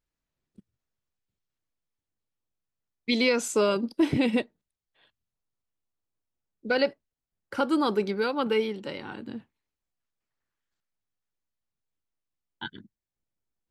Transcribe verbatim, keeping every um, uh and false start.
Biliyorsun. Böyle kadın adı gibi ama değil de yani.